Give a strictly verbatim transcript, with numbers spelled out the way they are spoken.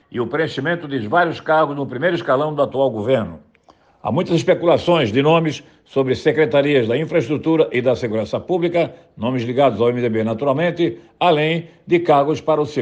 e o preenchimento de vários cargos no primeiro escalão do atual governo. Há muitas especulações de nomes sobre secretarias da Infraestrutura e da Segurança Pública, nomes ligados ao M D B naturalmente, além de cargos para o